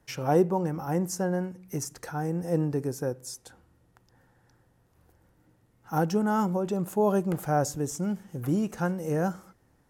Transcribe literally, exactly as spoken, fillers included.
Schreibung im Einzelnen ist kein Ende gesetzt. Arjuna wollte im vorigen Vers wissen, wie kann er